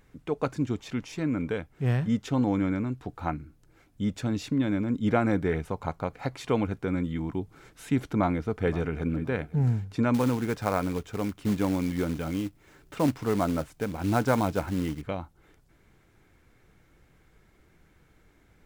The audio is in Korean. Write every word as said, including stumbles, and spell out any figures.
똑같은 조치를 취했는데 예. 이천오 년에는 북한, 이천십 년에는 이란에 대해서 각각 핵실험을 했다는 이유로 스위프트망에서 배제를 했는데 음. 지난번에 우리가 잘 아는 것처럼 김정은 위원장이 트럼프를 만났을 때 만나자마자 한 얘기가